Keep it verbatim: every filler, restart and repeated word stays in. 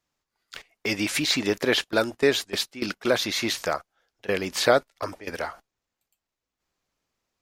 Edifici de tres plantes d'estil classicista, realitzat amb pedra.